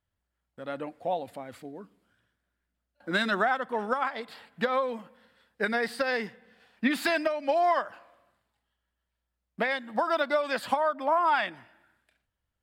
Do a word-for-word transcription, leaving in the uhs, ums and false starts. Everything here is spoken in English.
that I don't qualify for. And then the radical right go and they say, you sin no more. Man, we're going to go this hard line.